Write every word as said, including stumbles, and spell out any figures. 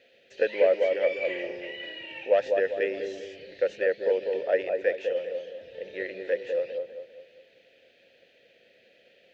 Instead, ones you have to wash their face because they're prone to eye infection and ear infection.